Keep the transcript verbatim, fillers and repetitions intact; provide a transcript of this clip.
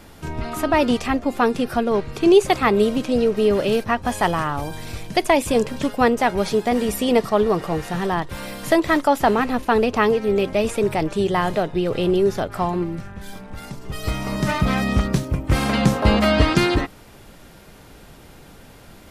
สบายดีท่านผู้ฟังที่เคารพที่นี่สถานีวิทยุ วี โอ เอ ภาคภาษาลาวกระจายเสียงทุกๆวันจากวอชิงตันดีซีนครหลวงของสหรัฐซึ่งท่านก็สามารถรับฟังได้ทางอินเทอร์เน็ตได้เช่นกันที่ ลาว ดอท วี โอ เอ นิวส์ ดอท คอม